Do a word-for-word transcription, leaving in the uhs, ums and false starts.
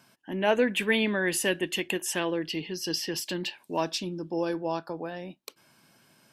"Another dreamer," said the ticket seller to his assistant, watching the boy walk away.